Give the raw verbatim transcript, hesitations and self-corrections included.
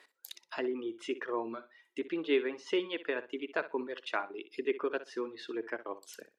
Agli inizi Chrome dipingeva insegne per attività commerciali e decorazioni sulle carrozze.